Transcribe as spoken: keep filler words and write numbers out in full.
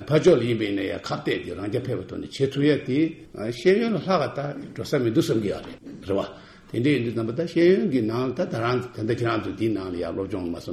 파졸이 베네야 카테 비랑제 페버톤 제투야티 셰연 하가다 조사미 두섬기야래 그러와 근데 이제 남다 셰연기 나한테 다란 근데 지난주 디나리야 로종 마서